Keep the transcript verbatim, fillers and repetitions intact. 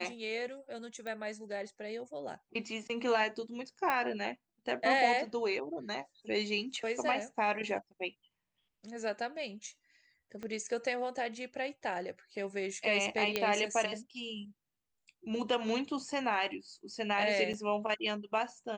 dinheiro, eu não tiver mais lugares pra ir, eu vou lá. E dizem que lá é tudo muito caro, né? Até por É, conta do euro, né? Pra gente pois fica mais é, caro já também. exatamente. Então por isso que eu tenho vontade de ir pra Itália, porque eu vejo que a É, a experiência Itália parece assim, que muda muito os cenários. Os cenários eles é, vão variando bastante.